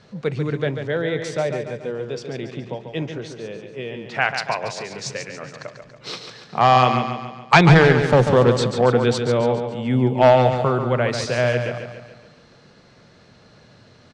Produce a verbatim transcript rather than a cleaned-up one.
But he would have been very excited that there are this many people interested in tax policy in the state of North Dakota. Um, I'm here in full-throated support of this bill. You all heard what I said.